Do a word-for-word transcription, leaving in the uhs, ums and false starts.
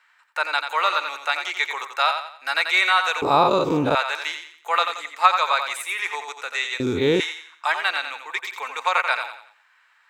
ತನ್ನ ಕೊಳಲನ್ನು ತಂಗಿಗೆ ಕೊಡುತ್ತಾ, ನನಗೇನಾದರೂ ಆದಲ್ಲಿ ಕೊಳಲು ಇಬ್ಬಾಗವಾಗಿ ಸೀಳಿ ಹೋಗುತ್ತದೆ ಎಂದು ಹೇಳಿ ಅಣ್ಣನನ್ನು ಹುಡುಕಿಕೊಂಡು ಹೊರಟನು.